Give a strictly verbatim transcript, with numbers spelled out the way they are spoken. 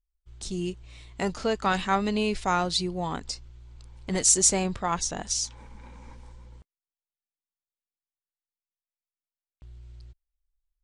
key and click on how many files you want, and it's the same process.